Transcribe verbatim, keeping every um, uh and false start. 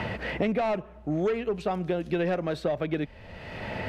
And God, oops, I'm going to get ahead of myself. I get